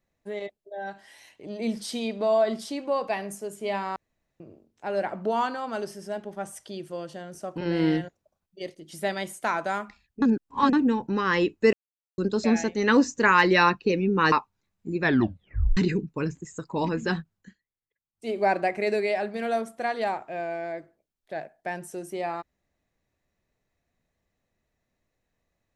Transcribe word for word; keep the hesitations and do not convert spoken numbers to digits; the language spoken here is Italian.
Il, il- il cibo, il cibo penso sia allora buono, ma allo stesso tempo fa schifo, cioè non so come Mm. non so come dirti. Ci sei mai stata? No, no, oh, no, no, mai. Per appunto sono stata Ok. in Australia che mi immagino a livello è un po' la stessa cosa. Sì, guarda, credo che almeno l'Australia, eh, cioè, penso sia